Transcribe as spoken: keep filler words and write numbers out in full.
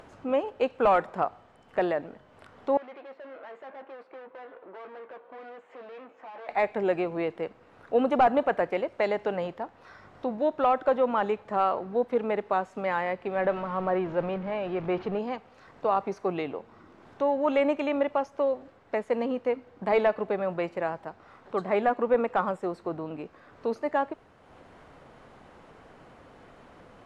में एक प्लॉट था कल्याण में, तो लिटिगेशन ऐसा था कि उसके ऊपर गवर्नमेंट का कुल सीलिंग सारे एक्ट लगे हुए थे। वो मुझे बाद में पता चले, पहले तो नहीं था। तो वो प्लॉट का जो मालिक था वो फिर मेरे पास में आया कि मैडम हमारी ज़मीन है, ये बेचनी है, तो आप इसको ले लो। तो वो लेने के लिए मेरे पास तो पैसे नहीं थे, ढाई लाख रुपए में वो बेच रहा था, तो ढाई लाख रुपए मैं कहाँ से उसको दूंगी। तो उसने कहा कि